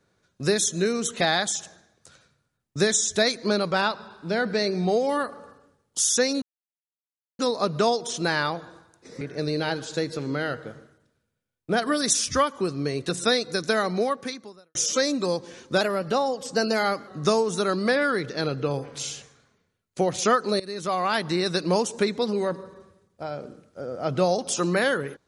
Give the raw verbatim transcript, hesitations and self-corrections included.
this newscast, this statement about there being more single adults now in the United States of America. And that really struck with me, to think that there are more people that are single, that are adults, than there are those that are married and adults. For certainly it is our idea that most people who are uh, uh, adults are married.